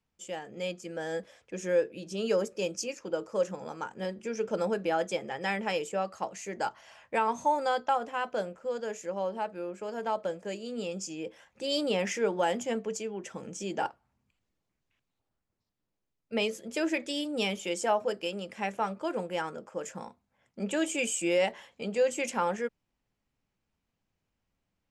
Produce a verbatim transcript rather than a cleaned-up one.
选那几门就是已经有点基础的课程了嘛，那就是可能会比较简单，但是他也需要考试的。然后呢，到他本科的时候，他比如说他到本科一年级，第一年是完全不计入成绩的。每次就是第一年学校会给你开放各种各样的课程，你就去学，你就去尝试。